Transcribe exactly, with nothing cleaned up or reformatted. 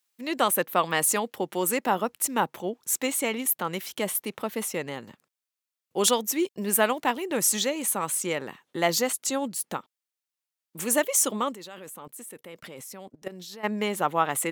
Bienvenue dans cette formation proposée par Optima Pro, spécialiste en efficacité professionnelle. Aujourd'hui, nous allons parler d'un sujet essentiel, la gestion du temps. Vous avez sûrement déjà ressenti cette impression de ne jamais avoir assez de